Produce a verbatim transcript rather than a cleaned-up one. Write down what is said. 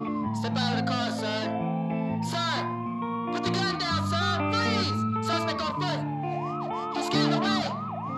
Step out of the car, son. Son! Put the gun down, son! Freeze! Suspect on foot! He's getting away!